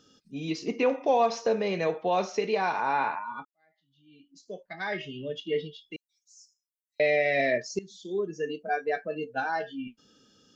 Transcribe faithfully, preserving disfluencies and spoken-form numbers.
Isso. E tem o pós também, né? O pós seria a, a parte de estocagem, onde a gente tem é, sensores ali para ver a qualidade